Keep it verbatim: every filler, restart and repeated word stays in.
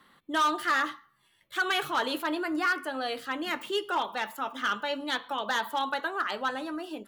น้องคะทำไมขอรีฟันนี่มันยากจังเลยคะเนี่ยพี่กรอกแบบสอบถามไปเนี่ยกรอกแบบฟอร์มไปตั้งหลายวันแล้วยังไม่เห็น